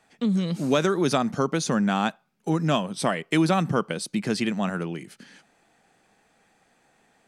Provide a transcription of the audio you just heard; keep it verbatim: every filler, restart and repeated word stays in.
Mm-hmm. Whether it was on purpose or not, or no, sorry, it was on purpose because he didn't want her to leave.